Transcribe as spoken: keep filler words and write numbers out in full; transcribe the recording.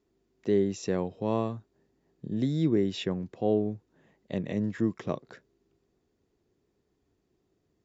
Tay Seow Huah Lee Wei Song Paul and Andrew Clarke